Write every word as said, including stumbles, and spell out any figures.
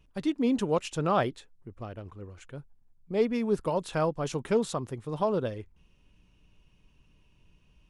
"I did mean to watch tonight," replied Uncle Eroshka. "Maybe with God's help I shall kill something for the holiday."